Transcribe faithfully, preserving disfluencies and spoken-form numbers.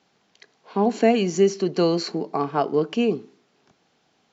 how fair is this to those who are hardworking